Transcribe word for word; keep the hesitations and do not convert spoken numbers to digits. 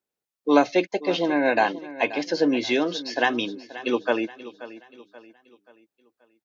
L'efecte que generaran aquestes emissions serà mínim i localitzat.